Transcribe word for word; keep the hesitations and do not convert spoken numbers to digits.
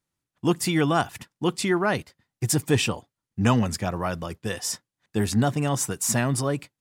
Look to your left. Look to your right. It's official. No one's got a ride like this. There's nothing else that sounds like,